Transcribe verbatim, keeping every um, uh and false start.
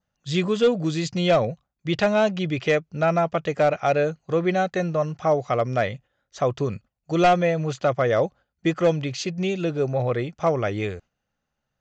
जिगुजौ गुजिस्नि आव बिथाङा गिबिखेब नाना पाटेकार आरो रवीना टेन्डन फाव खालामनाय सावथुन गुलाम-ए-मुस्तफायाव बिक्रम दीक्षितनि लोगो महरै फाव लायो।